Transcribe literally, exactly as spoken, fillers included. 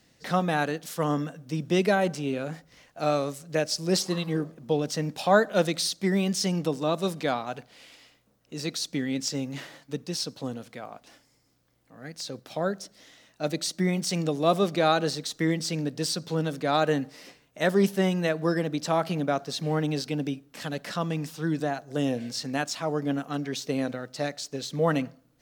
come at it from the big idea of that's listed in your bulletin. Part of experiencing the love of God is experiencing the discipline of God. All right, so part of experiencing the love of God is experiencing the discipline of God, and everything that we're going to be talking about this morning is going to be kind of coming through that lens, and that's how we're going to understand our text this morning.